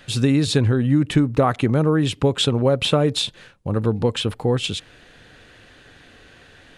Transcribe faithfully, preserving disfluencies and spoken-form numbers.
these in her YouTube documentaries, books, and websites. One of her books, of course, is